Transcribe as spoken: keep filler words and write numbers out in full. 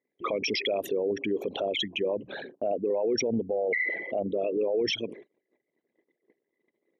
council staff, they always do a fantastic job. Uh, they're always on the ball, and uh, they always have